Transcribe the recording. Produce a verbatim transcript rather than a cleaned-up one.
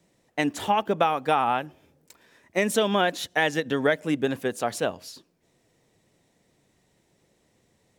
and talk about God in so much as it directly benefits ourselves.